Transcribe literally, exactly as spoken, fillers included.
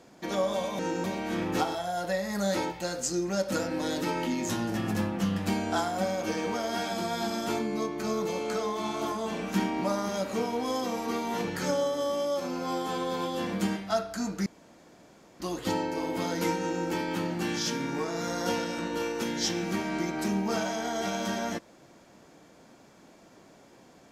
派手ないたずらたまに傷、あれはどこどこ魔法の子、あくびと人は言う、主は主人は